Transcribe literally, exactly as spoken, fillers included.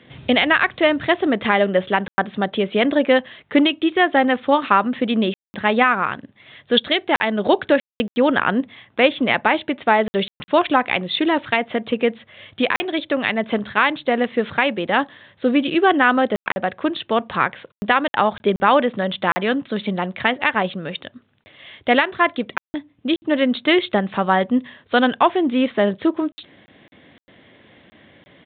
In einer aktuellen Pressemitteilung des Landrates Matthias Jendricke kündigt dieser seine Vorhaben für die nächsten drei Jahre an. So strebt er einen Ruck durch die Region an, welchen er beispielsweise durch den Vorschlag eines Schülerfreizeittickets, die Einrichtung einer zentralen Stelle für Freibäder sowie die Übernahme des Albert-Kunst-Sportparks und damit auch den Bau des neuen Stadions durch den Landkreis erreichen möchte. Der Landrat gibt an, nicht nur den Stillstand verwalten, sondern offensiv seine Zukunft